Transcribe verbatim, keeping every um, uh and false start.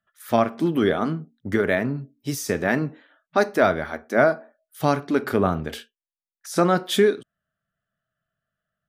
farklı duyan, gören, hisseden, hatta ve hatta farklı kılandır. Sanatçı